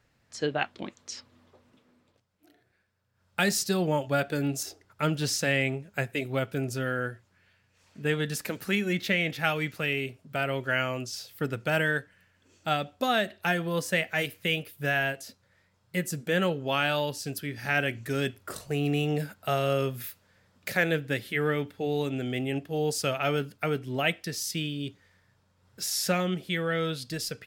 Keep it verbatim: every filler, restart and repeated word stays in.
to that point. I still want weapons. I'm just saying, I think weapons are, they would just completely change how we play Battlegrounds for the better. Uh, but I will say, I think that it's been a while since we've had a good cleaning of kind of the hero pool and the minion pool. So I would, I would like to see some heroes disappear